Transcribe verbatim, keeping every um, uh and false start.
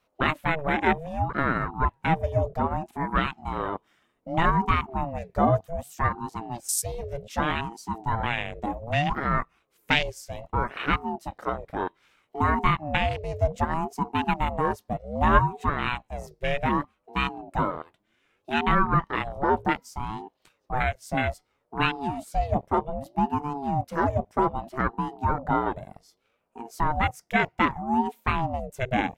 My friend, wherever you are, whatever you're going through right now, know that when we go through struggles and we see the giants of the land that we are facing or having to conquer, know that maybe the giants are bigger than us, but no giant is bigger than God. You know what? I love that saying where it says, when you see your problems bigger than you, tell your problems how big your God is. And so let's get that reframing today.